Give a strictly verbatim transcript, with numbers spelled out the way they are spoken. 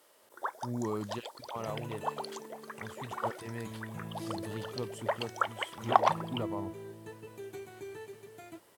Ou euh, directement à la roulette. Ensuite, je vois des mecs qui bricopent, se clopent tous. Oula, pardon.